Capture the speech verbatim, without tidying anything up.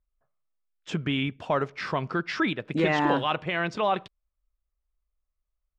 to be part of Trunk or Treat at the kids' yeah. school. A lot of parents and a lot of